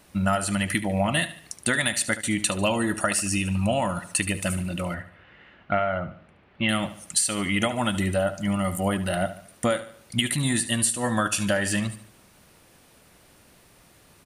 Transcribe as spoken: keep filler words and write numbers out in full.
not as many people want it, they're going to expect you to lower your prices even more to get them in the door. Uh, you know, so you don't want to do that. You want to avoid that. But you can use in-store merchandising